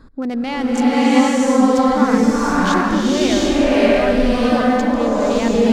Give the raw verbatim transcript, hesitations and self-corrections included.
When a man is in his prime, should beware of regarding the court to pay